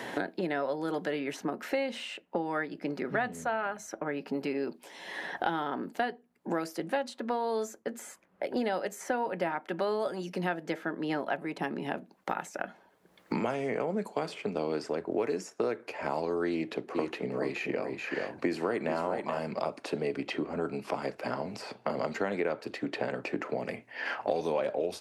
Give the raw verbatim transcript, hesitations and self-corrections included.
you know, a little bit of your smoked fish, or you can do red mm. sauce, or you can do um, ve- roasted vegetables. It's, you know, it's so adaptable, and you can have a different meal every time you have pasta. My only question, though, is, like, what is the calorie to protein ratio? ratio? Because right now, right now I'm up to maybe two hundred five pounds. Um, I'm trying to get up to two ten or two twenty, although I also